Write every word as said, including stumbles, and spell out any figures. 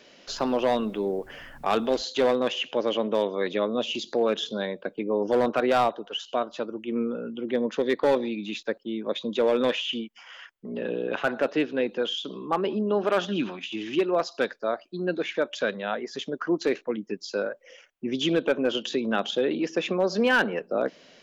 samorządu albo z działalności pozarządowej, działalności społecznej, takiego wolontariatu, też wsparcia drugim, drugiemu człowiekowi, gdzieś takiej właśnie działalności charytatywnej też, mamy inną wrażliwość w wielu aspektach, inne doświadczenia, jesteśmy krócej w polityce, widzimy pewne rzeczy inaczej i jesteśmy o zmianie, tak?